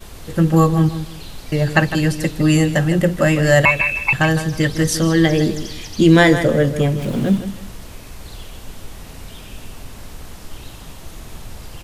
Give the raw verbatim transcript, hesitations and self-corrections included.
Es un poco como dejar que ellos te cuiden, también te puede ayudar a dejar de sentirte sola y, y mal todo el tiempo, ¿no?